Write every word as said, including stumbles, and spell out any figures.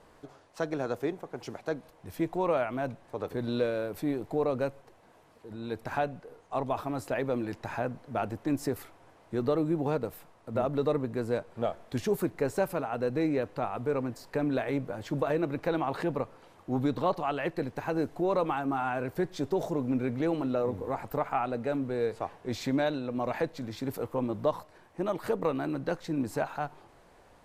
سجل هدفين فما كانش محتاج. في كوره يا عماد، في في كوره جت الاتحاد اربع خمس لعيبه من الاتحاد بعد اتنين صفر يقدروا يجيبوا هدف ده قبل ضربه الجزاء. نعم. تشوف الكثافه العدديه بتاع بيراميدز كام لعيب، شوف بقى هنا بنتكلم على الخبره وبيضغطوا على لعيبه الاتحاد. الكوره ما ما عرفتش تخرج من رجليهم الا راحت راحه على الجنب صح. الشمال ما راحتش لشريف اكرام. الضغط هنا الخبره ان ما ادكش المساحه